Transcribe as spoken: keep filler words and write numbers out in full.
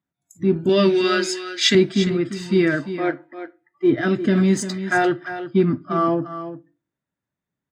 The boy was shaking with fear, but the alchemist helped him out.